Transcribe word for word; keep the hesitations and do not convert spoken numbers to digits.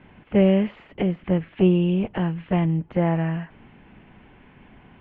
This is the V of Vendetta.